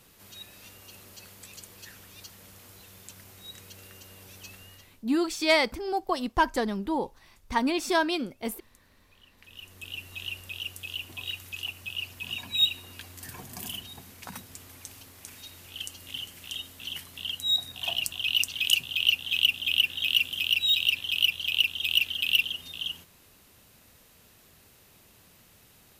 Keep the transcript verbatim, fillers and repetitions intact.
뉴욕시의 특목고 입학 전형도 단일 시험인 에스...